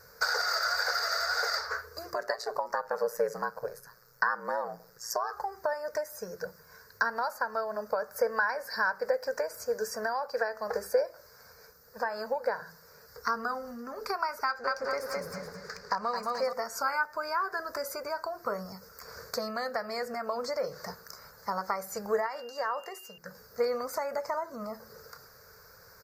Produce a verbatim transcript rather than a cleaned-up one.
Importante eu contar para vocês uma coisa. A mão só acompanha o tecido. A nossa mão não pode ser mais rápida que o tecido, senão o que vai acontecer? Vai enrugar. A mão nunca é mais rápida que o tecido. A mão esquerda só é apoiada no tecido e acompanha. Quem manda mesmo é a mão direita. Ela vai segurar e guiar o tecido, para ele não sair daquela linha.